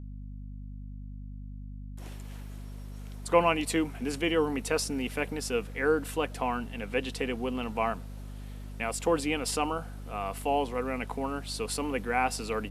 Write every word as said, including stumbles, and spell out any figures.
What's going on YouTube? In this video we're going to be testing the effectiveness of arid flecktarn in a vegetated woodland environment. Now it's towards the end of summer, uh, fall's right around the corner, so some of the grass is already